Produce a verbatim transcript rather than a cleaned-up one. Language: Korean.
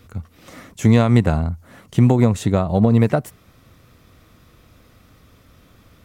그러니까 중요합니다. 김보경 씨가 어머님의 따뜻